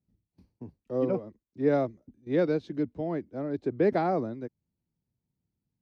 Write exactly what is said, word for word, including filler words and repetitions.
Oh, you know? uh, yeah, yeah, that's a good point. I don't it's a big island.